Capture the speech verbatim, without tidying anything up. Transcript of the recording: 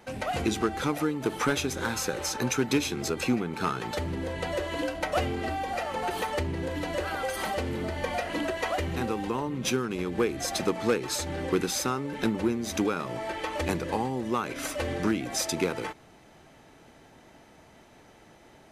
is recovering the precious assets and traditions of humankind. And a long journey awaits to the place where the sun and winds dwell, and all life breathes together.